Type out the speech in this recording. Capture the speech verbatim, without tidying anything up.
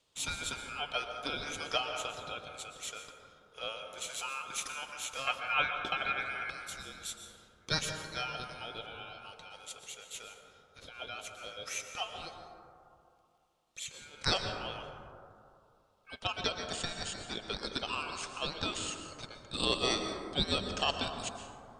Topics